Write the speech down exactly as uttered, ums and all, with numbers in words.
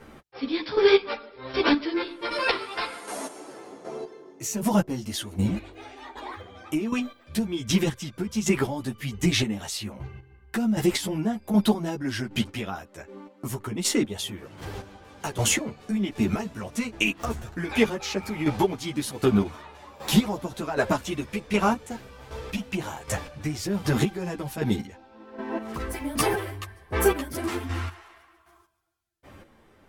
C'est bien trouvé. C'est bien tenu. Ça vous rappelle des souvenirs? Eh oui, Tommy divertit petits et grands depuis des générations. Comme avec son incontournable jeu Pic Pirate. Vous connaissez bien sûr. Attention, une épée mal plantée et hop, le pirate chatouilleux bondit de son tonneau. Qui remportera la partie de Pic Pirate? Pic Pirate, des heures de rigolade en famille. C'est bien joué, c'est bien joué.